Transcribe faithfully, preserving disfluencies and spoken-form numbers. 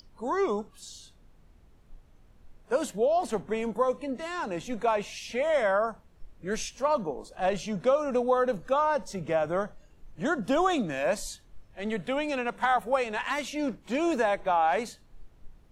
groups, those walls are being broken down as you guys share your struggles. As you go to the Word of God together, you're doing this, and you're doing it in a powerful way. And as you do that, guys,